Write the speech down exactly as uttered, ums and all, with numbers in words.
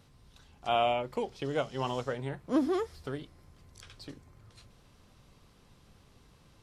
Uh, cool. So here we go. You want to look right in here? Mm-hmm. Three, two.